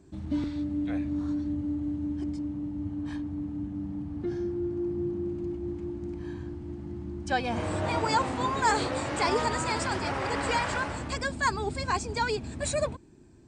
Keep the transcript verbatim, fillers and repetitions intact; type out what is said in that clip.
对。娇燕，哎，我要疯了！贾一涵他现在上节目，他居然说他跟范某非法性交易，那说的不。